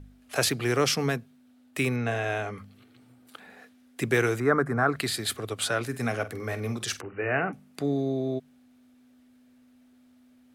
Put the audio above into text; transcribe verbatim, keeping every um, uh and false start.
θα συμπληρώσουμε την, ε, την περιοδεία με την άλκηση της Πρωτοψάλτη, την αγαπημένη μου, τη σπουδαία, που